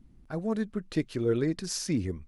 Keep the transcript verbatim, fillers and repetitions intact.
I wanted particularly to see him.